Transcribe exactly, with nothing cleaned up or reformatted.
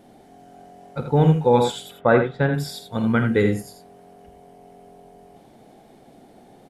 A cone costs five cents on Mondays.